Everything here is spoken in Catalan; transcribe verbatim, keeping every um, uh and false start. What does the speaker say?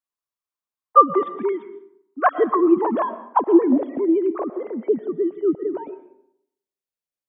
Com després va ser convidada a donar una sèrie de conferències sobre el seu treball.